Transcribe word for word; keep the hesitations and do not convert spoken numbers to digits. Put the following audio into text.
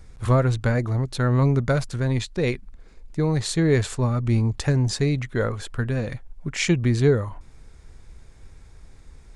Nevada's bag limits are among the best of any state, the only serious flaw being ten sage grouse per day, which should be zero.